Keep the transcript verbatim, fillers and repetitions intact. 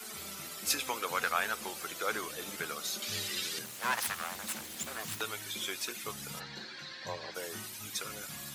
tidspunkter, hvor det regner på, for det gør det jo alligevel også. Ja, det regner så. Så er det et sted, man kan søge tilflugt og være i tørvejr.